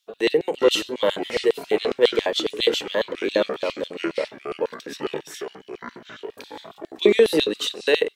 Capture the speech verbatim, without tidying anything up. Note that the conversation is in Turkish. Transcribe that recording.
vaatlerin ulaşılmayan hedeflerin ve gerçekleşmeyen eylem planlarının da ortasındayız. Bu yüzyıl içinde